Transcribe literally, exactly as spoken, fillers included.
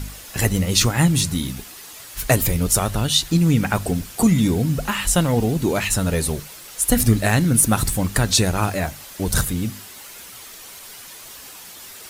غادي نعيشوا عام جديد في ألفين وتسعطاش. انوي معكم كل يوم باحسن عروض واحسن ريزو. استفدوا الان من سمارت فون فور جي رائع وتخفيض